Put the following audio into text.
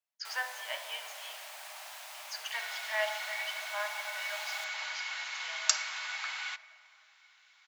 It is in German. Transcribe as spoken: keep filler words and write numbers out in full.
Zusätzlich erhielt sie die Zuständigkeit für Kirchenfragen im Bildungs- und Kultusministerium.